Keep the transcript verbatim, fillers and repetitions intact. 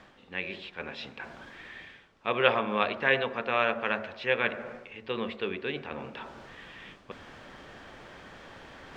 嘆き悲しんだ。アブラハムは遺体の傍らから立ち上がり、ヘトの人々に頼んだ。